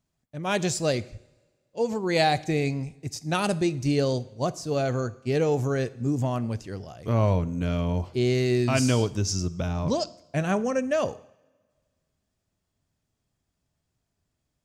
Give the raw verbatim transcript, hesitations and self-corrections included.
Am I just like overreacting? It's not a big deal whatsoever. Get over it. Move on with your life. Oh, no. Is I know what this is about. Look, and I want to know.